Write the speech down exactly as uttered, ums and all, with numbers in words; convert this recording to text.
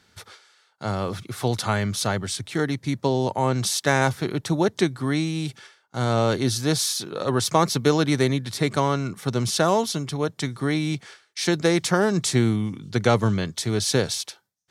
uh, full-time cybersecurity people on staff. To what degree uh, is this a responsibility they need to take on for themselves, and to what degree should they turn to the government to assist?